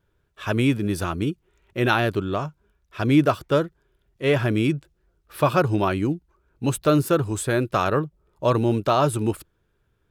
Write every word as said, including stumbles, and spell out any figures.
حمید نظامی، عنایت اللہ، حمید اختر، اے حمید، فخر ہمایون، مستنصر حسین تارڑ اور ممتاز مفت